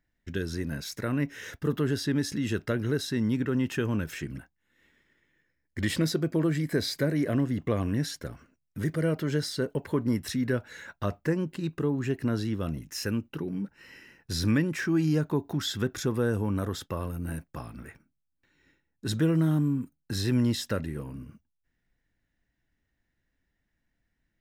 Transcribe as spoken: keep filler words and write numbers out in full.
Jde z jiné strany, protože si myslí, že takhle si nikdo ničeho nevšimne. Když na sebe položíte starý a nový plán města, vypadá to, že se obchodní třída a tenký proužek nazývaný centrum zmenšují jako kus vepřového na rozpálené pánvi. Zbyl nám zimní stadion.